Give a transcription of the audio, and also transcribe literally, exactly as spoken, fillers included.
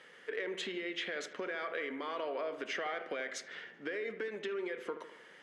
M T H has put out a model of the triplex. They've been doing it for